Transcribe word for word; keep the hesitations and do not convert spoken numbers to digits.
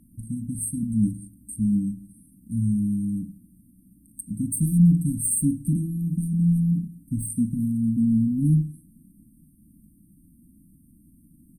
proprio figli che eh, diciamo che si trovano, che si trovano